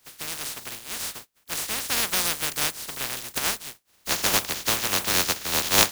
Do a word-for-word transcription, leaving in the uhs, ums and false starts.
pesquisa sobre isso, a ciência revela a verdade sobre a realidade? Aquela questão de natureza filosófica